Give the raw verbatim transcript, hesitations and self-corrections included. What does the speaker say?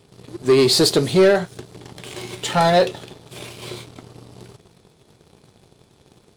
the system here, turn it,